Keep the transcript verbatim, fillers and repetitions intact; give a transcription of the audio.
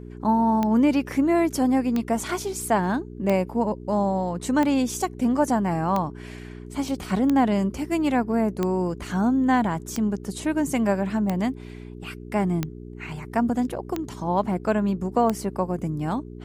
어, 오늘이 금요일 저녁이니까 사실상 네, 고, 어, 주말이 시작된 거잖아요. 사실 다른 날은 퇴근이라고 해도 다음 날 아침부터 출근 생각을 하면은 약간은 아, 약간보단 조금 더 발걸음이 무거웠을 거거든요.